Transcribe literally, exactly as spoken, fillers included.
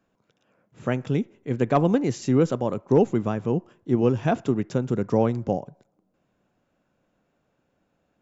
frankly if the government is serious about a growth revival it will have to return to the drawing board